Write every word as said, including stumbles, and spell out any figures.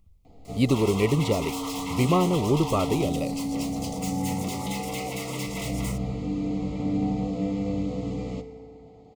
இது ஒரு நெடுஞ்சாலை, விமான ஓடுபாதை அல்ல.